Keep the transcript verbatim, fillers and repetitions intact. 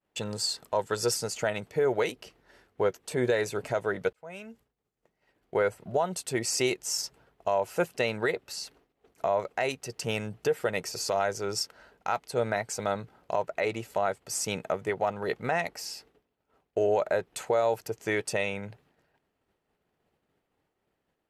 of resistance training per week, with two days recovery between, with one to two sets of fifteen reps of eight to ten different exercises up to a maximum of eighty-five percent of their one rep max, or a twelve to thirteen